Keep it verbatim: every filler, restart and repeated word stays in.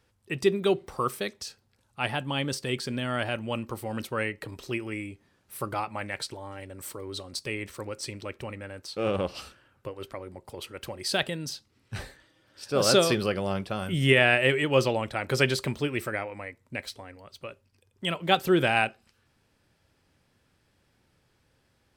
It didn't go perfect. I had my mistakes in there. I had one performance where I completely forgot my next line and froze on stage for what seemed like twenty minutes, Ugh. but was probably more closer to twenty seconds. Still, that so, seems like a long time. Yeah, it, it was a long time because I just completely forgot what my next line was. But, you know, got through that.